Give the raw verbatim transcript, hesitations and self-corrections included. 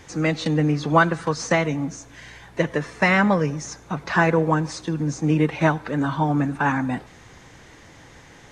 It's mentioned in these wonderful settings that the families of Title one students needed help in the home environment.